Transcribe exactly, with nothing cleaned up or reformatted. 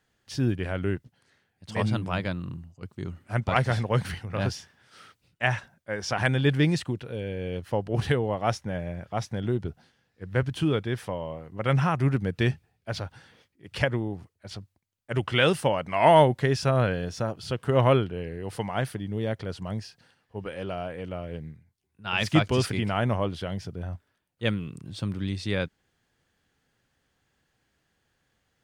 tid i det her løb. Jeg tror Men, også, han brækker en rygvævel. Han brækker en rygvævel ja. også. Ja, så han er lidt vingeskudt øh, for at bruge det over resten af, resten af løbet. Hvad betyder det for... Hvordan har du det med det? Altså, kan du... Altså, er du glad for, at nå, okay, så, så, så kører holdet øh, jo for mig, fordi nu er jeg klassementshåbet, eller, eller øh, Nej, skidt både for dine egne holdets chancer, det her? Jamen, som du lige siger,